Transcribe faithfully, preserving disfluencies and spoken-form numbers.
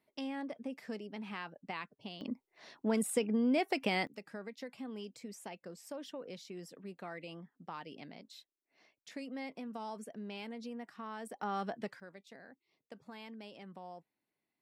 and they could even have back pain. When significant, the curvature can lead to psychosocial issues regarding body image. Treatment involves managing the cause of the curvature. The plan may involve